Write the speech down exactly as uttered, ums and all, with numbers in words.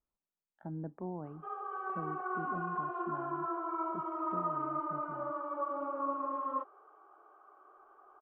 And the boy told the Englishman the story of his life.